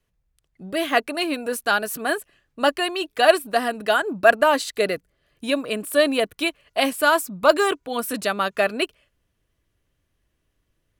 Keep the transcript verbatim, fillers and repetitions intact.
بہٕ ہیٚکہٕ نہٕ ہندوستانس منٛز مقٲمی قرض دہندگان برداشت کٔرتھ یم انسانیت کہ احساس بغٲر پونٛسہٕ جمع کرنٕکۍ